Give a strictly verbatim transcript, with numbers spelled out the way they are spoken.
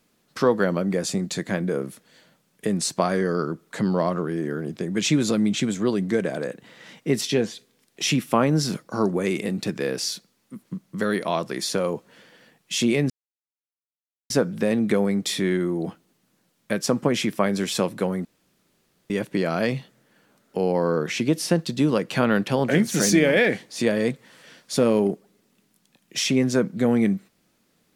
program, I'm guessing, to kind of inspire camaraderie or anything. But she was, I mean, she was really good at it. It's just, she finds her way into this very oddly. So she ends up then going to, at some point she finds herself going to the F B I, or she gets sent to do like counterintelligence training. I think it's the C I A. C I A. So she ends up going and